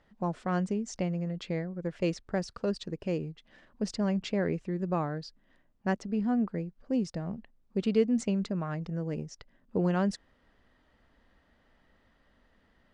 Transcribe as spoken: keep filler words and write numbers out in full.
while Phronsie, standing in a chair with her face pressed close to the cage, was telling Cherry through the bars, "Not to be hungry, please don't," which he didn't seem to mind in the least, but went on